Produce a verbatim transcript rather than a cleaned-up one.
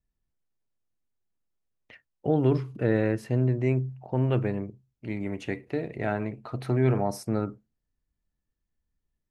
Olur. Ee, senin dediğin konu da benim ilgimi çekti. Yani katılıyorum aslında.